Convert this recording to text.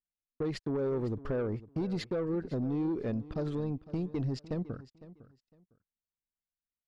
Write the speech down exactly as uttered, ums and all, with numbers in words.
raced away over the prairie, he discovered a new and puzzling kink in his temper.